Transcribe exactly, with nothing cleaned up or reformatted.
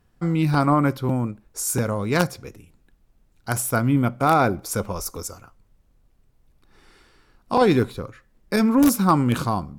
میهنانتون سرایت بدین. از صمیم قلب سپاسگزارم. آقای دکتر، امروز هم میخوام